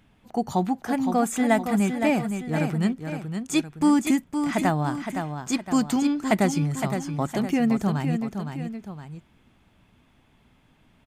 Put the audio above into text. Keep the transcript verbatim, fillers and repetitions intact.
거북한 것을 나타낼 때 여러분은, 여러분은 찌뿌듯하다와 찌뿌둥하다 중에서 어떤 표현을 더 많이 더 많이